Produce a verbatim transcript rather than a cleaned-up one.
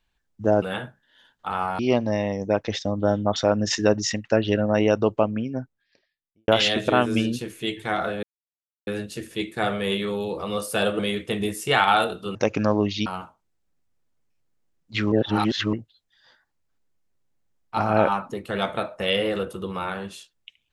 da né? A, né, da questão da nossa necessidade de sempre estar gerando aí a dopamina. Eu acho é, que às para vezes a mim gente fica, a gente fica meio, o nosso cérebro meio tendenciado tecnologia a, ju- ju- a, ju- a, a ter que olhar para a tela e tudo mais.